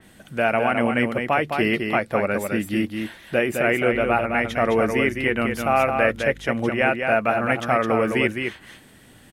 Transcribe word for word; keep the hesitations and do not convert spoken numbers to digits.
د روانې اونۍ په پای کې پای ته ورسیږي. د اسرایل د بهرنی چارو وزیر کیدون سار د چک جمهوریت د بهرنی چارو وزیر